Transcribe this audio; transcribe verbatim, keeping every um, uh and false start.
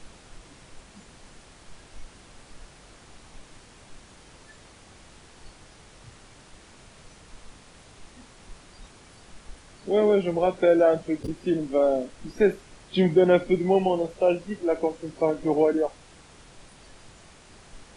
Ouais, ouais, je me rappelle un truc du film. Euh, tu sais, tu me donnes un peu de moment nostalgique là quand tu me parles du Roi Lion.